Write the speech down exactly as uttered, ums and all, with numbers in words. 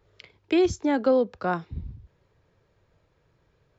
песня голубка